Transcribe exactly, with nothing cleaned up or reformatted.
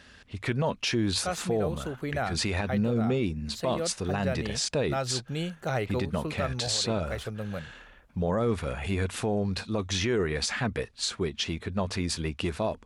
He could not choose the former because he had no means but the landed estates. He did not care to serve. Moreover, he had formed luxurious habits which he could not easily give up.